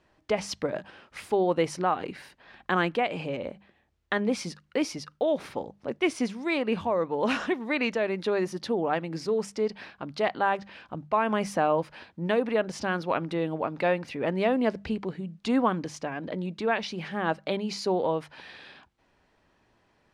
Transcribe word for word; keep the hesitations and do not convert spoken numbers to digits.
desperate for this life, and I get here, and this is this is awful. Like, this is really horrible. I really don't enjoy this at all. I'm exhausted. I'm jet lagged. I'm by myself. Nobody understands what I'm doing or what I'm going through. And the only other people who do understand, and you do actually have any sort of